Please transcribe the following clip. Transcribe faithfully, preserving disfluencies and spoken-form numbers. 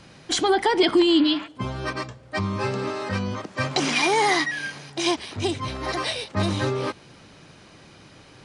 Молока для Куїні.